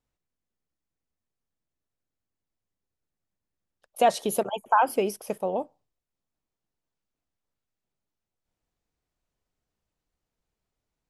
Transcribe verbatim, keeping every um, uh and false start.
Você acha que isso é mais fácil? É isso que você falou?